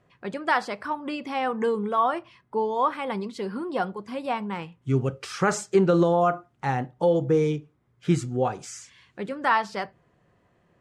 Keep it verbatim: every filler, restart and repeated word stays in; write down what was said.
Và chúng ta sẽ không đi theo đường lối của hay là những sự hướng dẫn của thế gian này. You will trust in the Lord and obey His voice. Và chúng ta sẽ